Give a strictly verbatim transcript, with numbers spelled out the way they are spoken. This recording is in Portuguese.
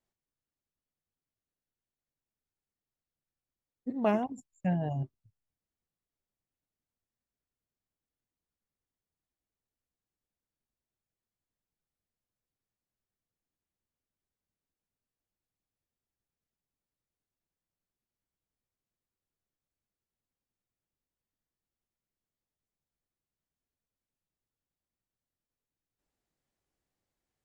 Que massa!